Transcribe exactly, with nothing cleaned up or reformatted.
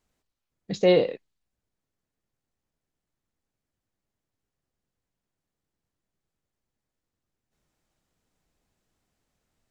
İşte